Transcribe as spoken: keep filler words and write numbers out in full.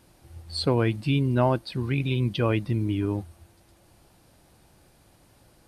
So I did not really enjoy the meal.